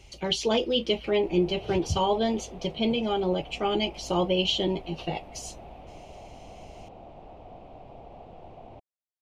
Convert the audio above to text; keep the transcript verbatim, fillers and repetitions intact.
are slightly different in different solvents depending on electronic solvation effects.